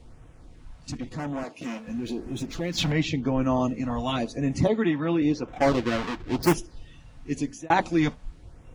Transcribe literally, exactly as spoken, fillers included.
to become like Him. And there's a, there's a transformation going on in our lives. And integrity really is a part of that. It, it just, it's exactly a